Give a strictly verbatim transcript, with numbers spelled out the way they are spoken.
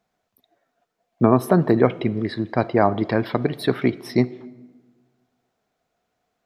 Nonostante gli ottimi risultati Auditel, Fabrizio Frizzi.